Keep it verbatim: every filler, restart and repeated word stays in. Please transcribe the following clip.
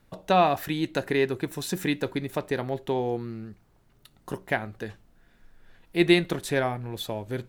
Cotta fritta, credo che fosse fritta, quindi infatti era molto mh, croccante. E dentro c'era, non lo so, ver-